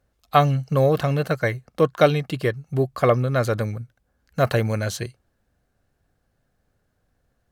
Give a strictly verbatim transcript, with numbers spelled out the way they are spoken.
आं न'आव थांनो थाखाय तत्कालनि टिकेट बुक खालामनो नाजादोंमोन, नाथाय मोनासै।